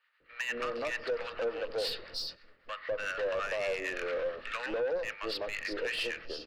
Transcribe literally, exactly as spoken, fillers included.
may not get all the votes, but uh, by uh, law there must be excretions.